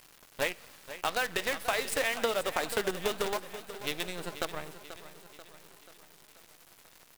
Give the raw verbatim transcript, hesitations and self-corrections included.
Right? अगर digit five से and हो रहा तो फाइव से डिविजिबल तो वो ये भी नहीं हो सकता प्राइम।